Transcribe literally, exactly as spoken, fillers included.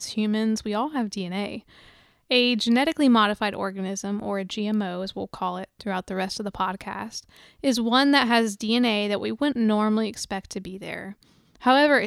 humans, we all have D N A. A genetically modified organism, or a G M O as we'll call it throughout the rest of the podcast, is one that has D N A that we wouldn't normally expect to be there. However,